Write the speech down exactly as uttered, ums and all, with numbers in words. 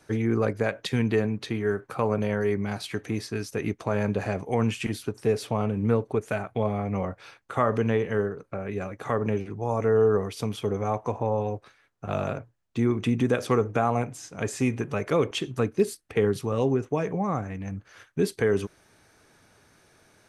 Are you like that tuned in to your culinary masterpieces that you plan to have orange juice with this one and milk with that one, or carbonate or uh, yeah, like carbonated water or some sort of alcohol? Uh, do you do you do that sort of balance? I see that like oh, ch like this pairs well with white wine, and this pairs